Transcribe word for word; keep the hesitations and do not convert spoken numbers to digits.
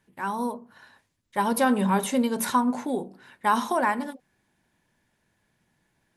然后然后叫女孩去那个仓库，然后后来那个